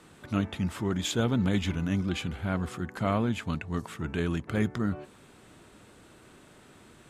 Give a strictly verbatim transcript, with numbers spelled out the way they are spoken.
nineteen forty-seven, majored in English at Haverford College, went to work for a daily paper.